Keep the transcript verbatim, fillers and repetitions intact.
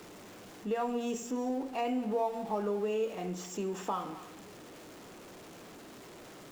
Leong Yee Soo, Anne Wong Holloway and Xiu Fang.